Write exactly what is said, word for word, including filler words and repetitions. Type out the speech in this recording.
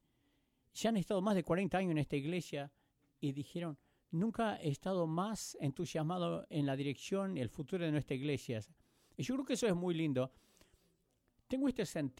Ya han estado más de cuarenta años en esta iglesia y dijeron, nunca he estado más entusiasmado en la dirección y el futuro de nuestra iglesia. Y yo creo que eso es muy lindo. Tengo este sentido